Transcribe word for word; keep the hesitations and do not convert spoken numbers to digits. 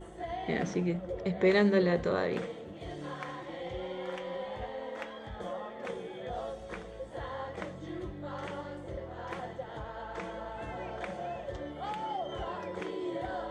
Así que esperándola todavía.